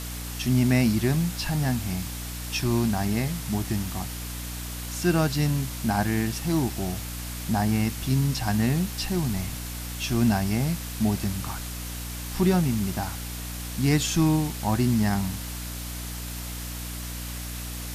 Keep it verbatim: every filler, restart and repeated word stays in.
주님의 이름 찬양해. 주 나의 모든 것. 쓰러진 나를 세우고 나의 빈 잔을 채우네. 주 나의 모든 것. 후렴입니다. 예수 어린 양